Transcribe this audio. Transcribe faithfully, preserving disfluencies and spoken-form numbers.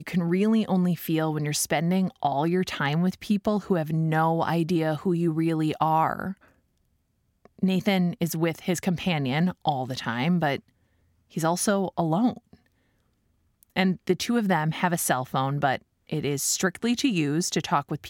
you can really only feel when you're spending all your time with people who have no idea who you really are. Nathan is with his companion all the time, but he's also alone. And the two of them have a cell phone, but it is strictly to use to talk with